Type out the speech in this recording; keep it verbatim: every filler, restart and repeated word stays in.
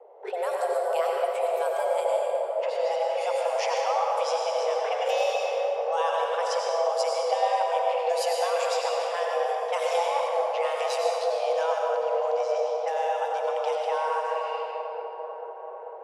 Primeur de Montgal depuis une vingtaine d'années. Je suis allé plusieurs fois au Japon, visiter les imprimeries, voir les principaux éditeurs, et puis deuxièmement, je suis en fin de carrière, donc j'ai un réseau qui est énorme au niveau des éditeurs, des mangakas.